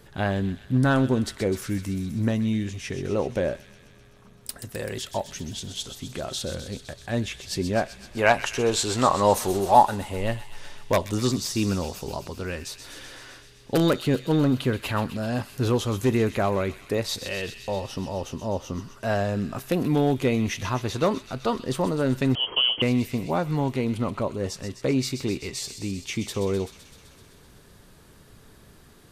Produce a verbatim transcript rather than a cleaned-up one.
And now I'm going to go through the menus and show you a little bit the various options and stuff you got. So as you can see, your, your extras, there's not an awful lot in here. Well, there doesn't seem an awful lot, but there is. Unlink your, unlink your account there. There's also a video gallery. This is awesome, awesome, awesome. Um, I think more games should have this. I don't, I don't. It's one of those things. Game you think, why have more games not got this? And it's basically it's the tutorial.